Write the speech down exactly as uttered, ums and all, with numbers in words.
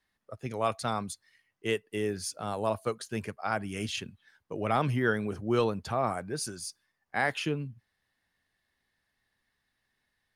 I think a lot of times it is uh, a lot of folks think of ideation, but what I'm hearing with Will and Todd, this is action,